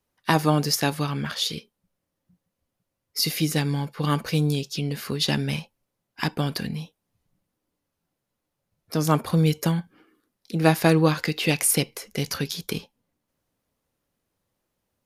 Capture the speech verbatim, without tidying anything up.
avant de savoir marcher, suffisamment pour imprégner qu'il ne faut jamais abandonner. Dans un premier temps, il va falloir que tu acceptes d'être guidé.